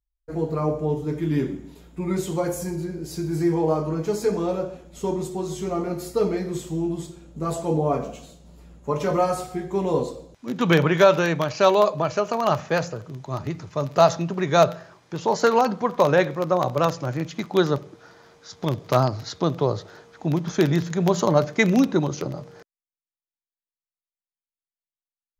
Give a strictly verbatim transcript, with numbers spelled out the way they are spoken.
encontrar o ponto de equilíbrio. Tudo isso vai se desenrolar durante a semana sobre os posicionamentos também dos fundos das commodities. Forte abraço, fique conosco. Muito bem, obrigado aí, Marcelo. Marcelo estava na festa com a Rita, fantástico, muito obrigado. O pessoal saiu lá de Porto Alegre para dar um abraço na gente, que coisa espantosa, espantosa. Fico muito feliz, fico emocionado, fiquei muito emocionado.